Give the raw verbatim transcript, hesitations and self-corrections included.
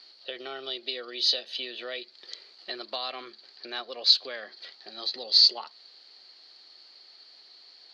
there'd normally be a reset fuse right in the bottom in that little square and those little slots.